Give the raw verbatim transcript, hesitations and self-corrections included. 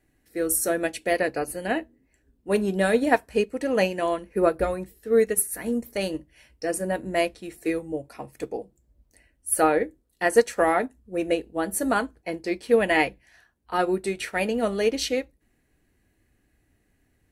Feels so much better, doesn't it? When you know you have people to lean on who are going through the same thing, doesn't it make you feel more comfortable? So, as a tribe, we meet once a month and do Q and A. I will do training on leadership